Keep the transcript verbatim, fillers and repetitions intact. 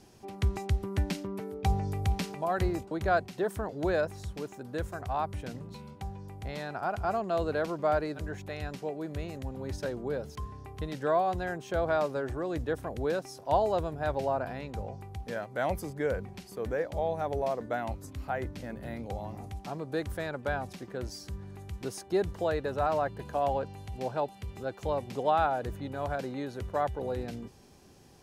Marty, we got different widths with the different options, and I, I don't know that everybody understands what we mean when we say widths. Can you draw on there and show how there's really different widths? All of them have a lot of angle. Yeah, bounce is good. So they all have a lot of bounce, height, and angle on them. I'm a big fan of bounce because the skid plate, as I like to call it, will help the club glide if you know how to use it properly. And